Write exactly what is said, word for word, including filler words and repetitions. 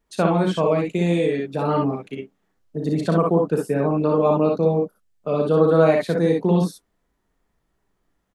হচ্ছে আমাদের সবাইকে জানানো আর কি, এই জিনিসটা আমরা করতেছি। এখন ধরো আমরা তো আহ, যারা যারা একসাথে ক্লোজ